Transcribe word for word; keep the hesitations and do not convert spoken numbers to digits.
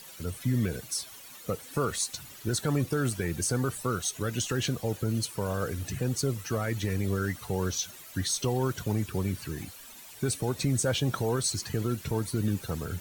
in a few minutes. But first, this coming Thursday, December first, registration opens for our intensive Dry January course, Restore twenty twenty-three. This fourteen-session course is tailored towards the newcomer,